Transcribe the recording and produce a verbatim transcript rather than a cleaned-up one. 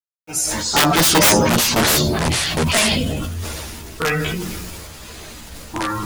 Frankie. Frankie.